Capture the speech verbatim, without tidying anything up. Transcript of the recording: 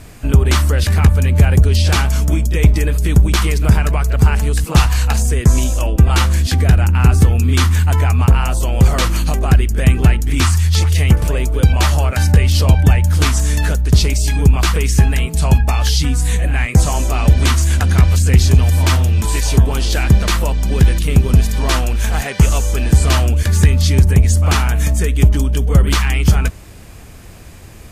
Know they fresh, confident, got a good shine. Weekday didn't fit, weekends know how to rock them high heels fly. I said me, oh my, she got her eyes on me. I got my eyes on her, her body bang like beats. She can't play with my heart, I stay sharp like cleats. Cut the chase, you in my face, and I ain't talking about sheets, and I ain't talking about weeks. A conversation on phones, it's your one shot to fuck with a king on his throne. I have you up in the zone, send chills down your spine. Tell your dude to worry, I ain't trying to